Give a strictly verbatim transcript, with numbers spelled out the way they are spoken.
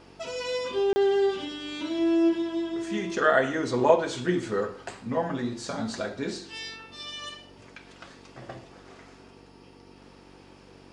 The feature I use a lot is reverb. Normally it sounds like this.